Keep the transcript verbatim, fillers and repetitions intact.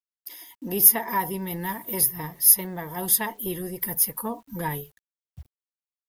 Giza adimena ez da zenbait gauza irudikatzeko gai.